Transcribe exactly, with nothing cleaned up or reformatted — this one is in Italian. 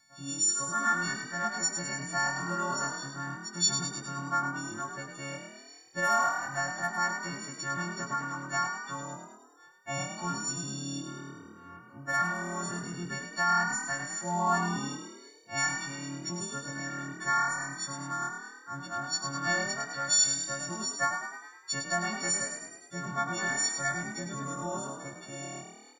Certamente se,